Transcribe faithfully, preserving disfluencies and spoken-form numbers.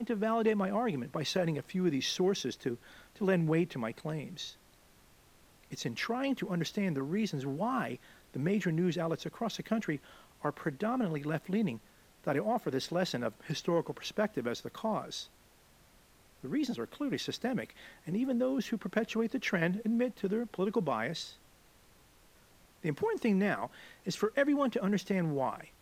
to validate my argument by citing a few of these sources to, to lend weight to my claims. It's in trying to understand the reasons why the major news outlets across the country are predominantly left-leaning that I offer this lesson of historical perspective as the cause. The reasons are clearly systemic, and even those who perpetuate the trend admit to their political bias. The important thing now is for everyone to understand why,